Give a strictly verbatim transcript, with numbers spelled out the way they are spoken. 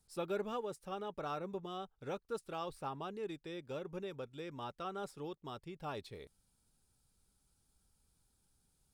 સગર્ભાવસ્થાના પ્રારંભમાં રક્તસ્રાવ સામાન્ય રીતે ગર્ભને બદલે માતાના સ્રોતમાંથી થાય છે.